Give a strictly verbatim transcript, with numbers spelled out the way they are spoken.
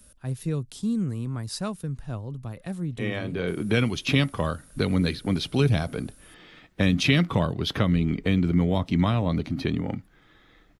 I feel keenly myself impelled by every duty. And uh, then it was Champ Car. Then when they when the split happened, and Champ Car was coming into the Milwaukee Mile on the Continuum,